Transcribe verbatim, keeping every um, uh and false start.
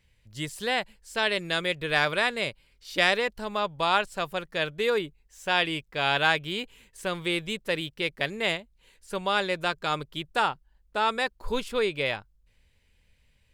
जिसलै साढ़े नमें ड्राइवरै ने शैह्‌रै थमां बाह्‌र सफर करदे होई साढ़ी कारा गी संवेदी तरीके कन्नै सम्हालने दा कम्म कीता तां में खुश होई गेआ।